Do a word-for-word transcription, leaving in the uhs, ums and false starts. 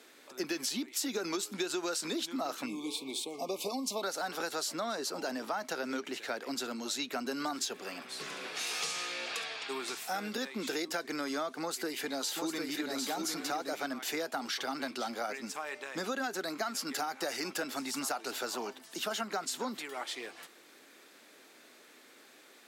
In den siebzigern mussten wir sowas nicht machen. Aber für uns war das einfach etwas Neues und eine weitere Möglichkeit, unsere Musik an den Mann zu bringen. Am dritten Drehtag in New York musste ich für das Fooling-Video den ganzen Tag auf einem Pferd am Strand entlang reiten. Mir wurde also den ganzen Tag der Hintern von diesem Sattel versohlt. Ich war schon ganz wund.